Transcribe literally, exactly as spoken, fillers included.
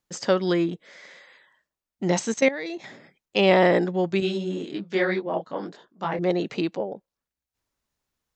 is totally necessary and will be very welcomed by many people.